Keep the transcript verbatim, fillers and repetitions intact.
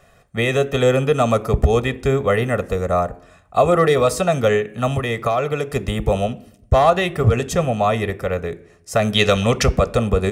வேதத்திலிருந்து நமக்கு போதித்து வழிநடத்துகிறார். அவருடைய வசனங்கள் நம்முடைய கால்களுக்கு தீபமும் பாதைக்கு வெளிச்சமுமாயிருக்கிறது. சங்கீதம் நூற்று பத்தொன்பது